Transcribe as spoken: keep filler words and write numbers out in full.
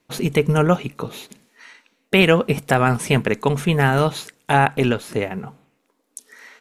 y tecnológicos, pero estaban siempre confinados a el océano.